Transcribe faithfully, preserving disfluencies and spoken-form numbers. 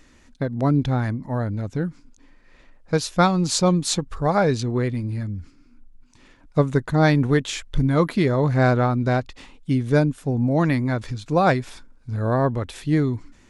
at one time or another, has found some surprise awaiting him, of the kind which Pinocchio had on that eventful morning of his life. There are but few.